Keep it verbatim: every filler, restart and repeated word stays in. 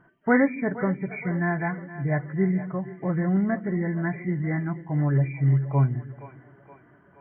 Puede ser confeccionada de acrílico o de un material más liviano como la silicona.